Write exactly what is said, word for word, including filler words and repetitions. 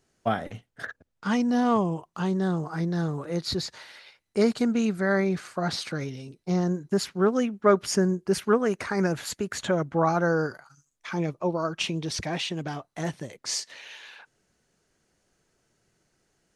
Why? I know, I know, I know. It's just it can be very frustrating. And this really ropes in, this really kind of speaks to a broader kind of overarching discussion about ethics.